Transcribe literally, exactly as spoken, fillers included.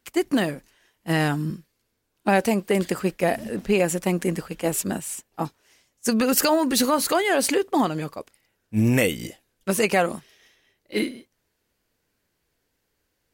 riktigt nu. Um, och jag tänkte inte skicka P S, jag tänkte inte skicka sms. Ja. Så ska hon, ska hon göra slut med honom, Jakob? Nej. Vad säger Karo?